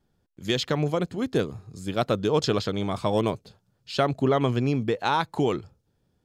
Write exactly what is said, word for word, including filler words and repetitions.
ויש כמובן את טוויטר, זירת הדעות של השנים האחרונות. שם כולם מבינים בהכל.